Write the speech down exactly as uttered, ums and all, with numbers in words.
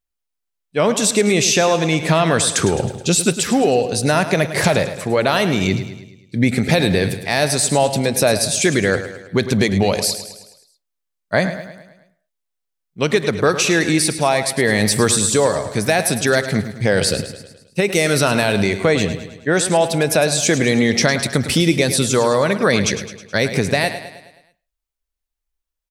Don't just give me a shell of an e-commerce tool. Just the tool is not going to cut it for what I need to be competitive as a small to mid-sized distributor with the big boys. Right? Look at the Berkshire eSupply experience versus Zoro, because that's a direct comparison. Take Amazon out of the equation. You're a small to mid-sized distributor and you're trying to compete against a Zoro and a Grainger, right? Because that